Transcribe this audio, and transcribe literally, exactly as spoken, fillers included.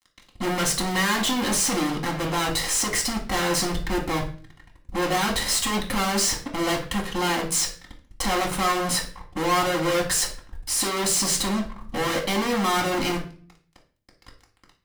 You must imagine a city of about sixty thousand people, without streetcars, electric lights, telephones, waterworks, sewer system, or any modern